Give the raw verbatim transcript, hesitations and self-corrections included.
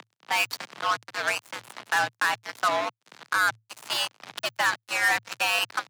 I actually go into the races since I was five years old. Um, you see kids out here every day come